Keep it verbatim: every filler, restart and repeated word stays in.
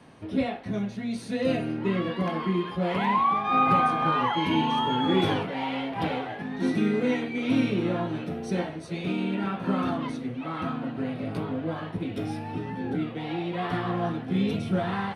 Cat Country said they were gonna be playing Mexico Beach, the real band. Hey, just you and me, only seventeen. I promise you, Mama, bring it home in one piece. We made out on the beach, right?